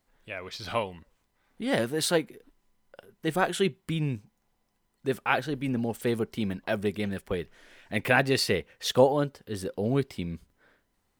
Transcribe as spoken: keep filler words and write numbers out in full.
Yeah, which is home. Yeah, it's like they've actually been they've actually been the more favoured team in every game they've played. And can I just say, Scotland is the only team